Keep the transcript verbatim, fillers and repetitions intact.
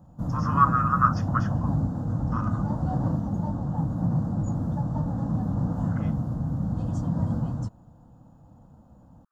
도서관을 하나 짓고 싶어.